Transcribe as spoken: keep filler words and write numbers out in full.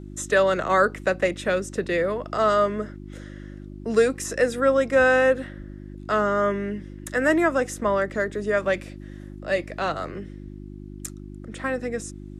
still an arc that they chose to do. Um, Luke's is really good. Um, and then you have, like, smaller characters. You have, like, like, um, I'm trying to think of